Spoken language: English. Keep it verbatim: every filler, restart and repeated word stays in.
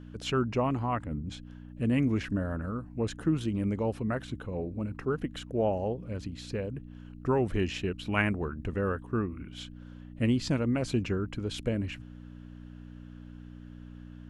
Sir John Hawkins, an English mariner, was cruising in the Gulf of Mexico when a terrific squall, as he said, drove his ships landward to Veracruz, and he sent a messenger to the Spanish.